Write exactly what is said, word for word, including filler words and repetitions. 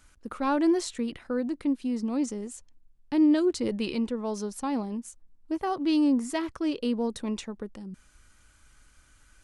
The crowd in the street heard the confused noises and noted the intervals of silence without being exactly able to interpret them.